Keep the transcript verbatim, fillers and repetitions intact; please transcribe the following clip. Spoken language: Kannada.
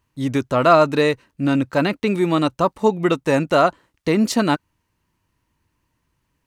ಇದ್ ತಡ ಆದ್ರೆ ನನ್ ಕನೆಕ್ಟಿಂಗ್ ವಿಮಾನ ತಪ್ಪ್ ಹೋಗ್ಬಿಡತ್ತೆ ಅಂತ ಟೆನ್ಷನ್ ಆಗ್ತಿದೆ.